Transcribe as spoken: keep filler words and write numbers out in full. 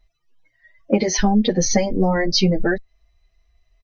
It is home to the Saint Lawrence University.